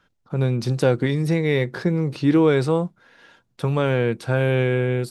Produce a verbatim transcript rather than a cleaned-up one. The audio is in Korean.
저는 진짜 그 인생의 큰 기로에서 정말 잘